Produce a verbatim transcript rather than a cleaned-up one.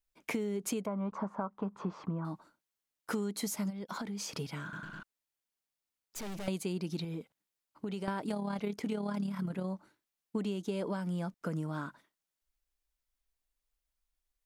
그 제단을 쳐서 깨치시며 그 주상을 헐으시리라. 저희가 이제 이르기를 우리가 여호와를 두려워하니 함으로 우리에게 왕이 없거니와